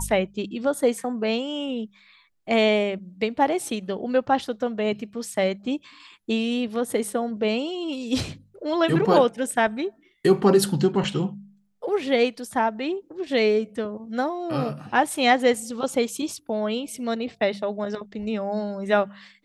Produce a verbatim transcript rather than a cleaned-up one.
sete. E vocês são bem, é, bem parecidos. O meu pastor também é tipo sete. E vocês são bem. Um Eu, lembra o pa- outro, sabe? eu pareço com o teu pastor. O jeito, sabe? O jeito. Não. Ah, Assim, às vezes vocês se expõem, se manifestam algumas opiniões,